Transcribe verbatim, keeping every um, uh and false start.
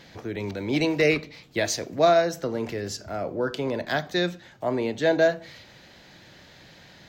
including the meeting date. Yes, it was. The link is uh, working and active on the agenda.